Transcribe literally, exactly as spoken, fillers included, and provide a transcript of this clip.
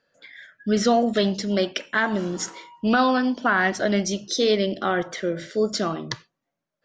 Resolving to make amends, Merlin plans on educating Arthur full-time.